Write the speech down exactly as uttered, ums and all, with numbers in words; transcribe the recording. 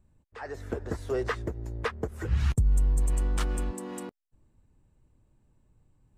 I just flip the switch.